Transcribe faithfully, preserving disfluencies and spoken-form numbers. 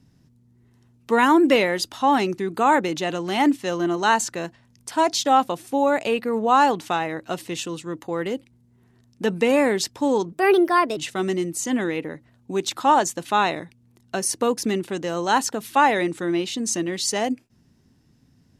Brown bears pawing through garbage at a landfill in Alaska touched off a four-acre wildfire, officials reported. The bears pulled burning garbage from an incinerator, which caused the fire, a spokesman for the Alaska Fire Information Center said.